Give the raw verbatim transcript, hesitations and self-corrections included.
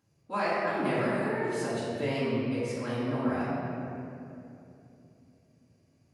Why, I never heard of such a thing, exclaimed Nora.